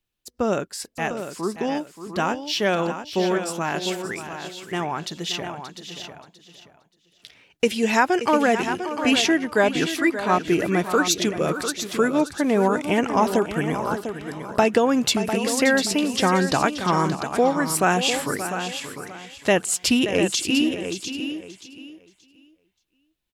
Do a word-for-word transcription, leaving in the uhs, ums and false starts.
books at frugal.show forward slash free. Now on to the show. If you haven't already, be sure to grab your free copy of my first two books, Frugalpreneur and Authorpreneur, by going to thesarahstjohn.com forward slash free. That's T H E